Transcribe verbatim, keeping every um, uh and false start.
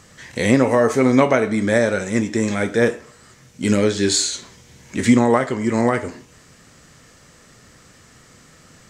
It ain't no hard feeling. Nobody be mad or anything like that. You know, it's just, if you don't like them, you don't like them.